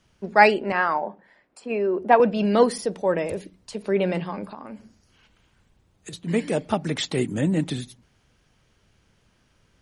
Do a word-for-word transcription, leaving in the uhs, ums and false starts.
right now to that would be most supportive to freedom in Hong Kong? Is to make a public statement and to